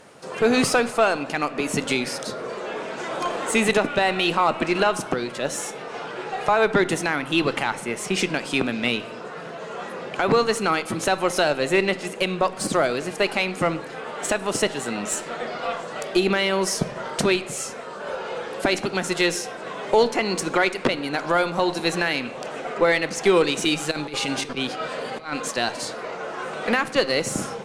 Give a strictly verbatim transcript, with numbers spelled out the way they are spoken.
For who so firm cannot be seduced? Caesar doth bear me hard, but he loves Brutus. If I were Brutus now and he were Cassius, he should not humour me. I will this night from several servers in his inbox throw, as if they came from several citizens. Emails, tweets, Facebook messages, all tending to the great opinion that Rome holds of his name, wherein obscurely Caesar's ambition should be glanced at. And after this,